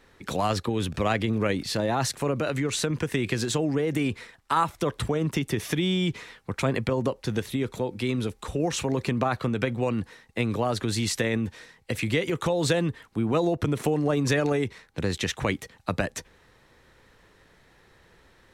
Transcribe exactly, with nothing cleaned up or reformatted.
Glasgow's bragging rights. I ask for a bit of your sympathy because it's already after twenty to three. We're trying to build up to the three o'clock games. Of course we're looking back on the big one in Glasgow's East End. If you get your calls in, we will open the phone lines early. There is just quite a bit